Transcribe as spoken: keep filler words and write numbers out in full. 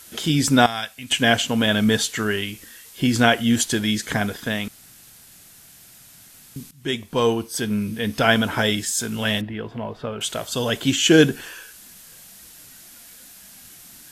he's not International Man of Mystery. He's not used to these kind of things. Big boats and, and diamond heists and land deals and all this other stuff. So, like, he should